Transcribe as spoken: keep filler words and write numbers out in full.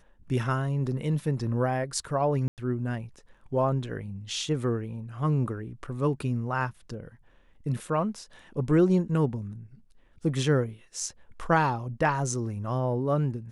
Behind, an infant in rags crawling through night, wandering, shivering, hungry, provoking laughter. In front, a brilliant nobleman, luxurious, proud, dazzling all London.